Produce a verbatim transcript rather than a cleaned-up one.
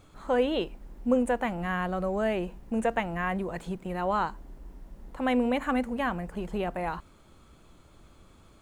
เฮ้ยมึงจะแต่งงานแล้วนะเว้ยมึงจะแต่งงานอยู่อาทิตย์นี้แล้วอะทำไมมึงไม่ทำให้ทุกอย่างมันเคลียร์ไปอะ